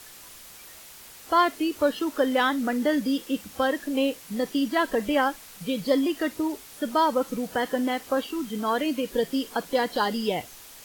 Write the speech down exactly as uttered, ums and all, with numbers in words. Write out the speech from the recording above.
भारती पशु कल्याण मंडल दी इक परख ने नतीजा कड्ढेआ जे जल्लीकट्टू सभावक रूपै कन्नै पशु जनौरें दे प्रति अत्याचारी ऐ।